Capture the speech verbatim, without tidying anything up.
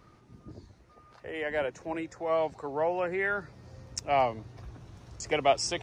Hey, I got a twenty twelve Corolla here. Um, it's got about six